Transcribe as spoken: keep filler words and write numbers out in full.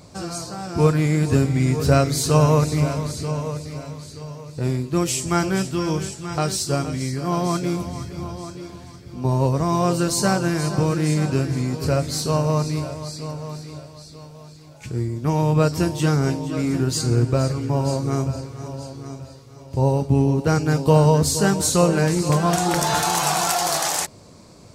برید میترسانی ای دشمن دوست هستم ایرانی ما راز سر برید میترسانی که نوبت جنگ میرسه بر ما هم با بودن قاسم سلیمانی.